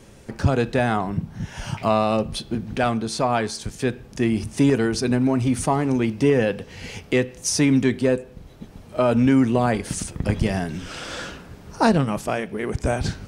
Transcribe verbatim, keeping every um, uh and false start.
cut it down, uh, down to size to fit the theaters. And then when he finally did, it seemed to get a new life again. I don't know if I agree with that.